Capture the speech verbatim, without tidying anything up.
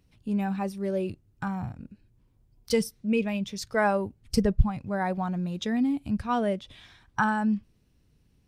you know, has really um, just made my interest grow to the point where I want to major in it in college. Um,